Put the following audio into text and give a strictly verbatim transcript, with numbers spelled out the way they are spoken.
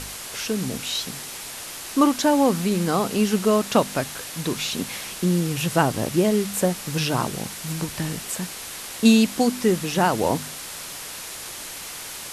przymusi. Mruczało wino, iż go czopek dusi i żwawe wielce wrzało w butelce. I puty wrzało,